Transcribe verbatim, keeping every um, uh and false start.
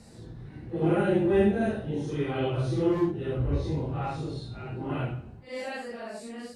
Tomarán en cuenta en su evaluación de los próximos pasos a tomar. Esas declaraciones